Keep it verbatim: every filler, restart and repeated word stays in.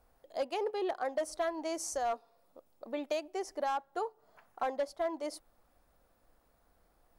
Again we will understand this, uh, we will take this graph to understand this.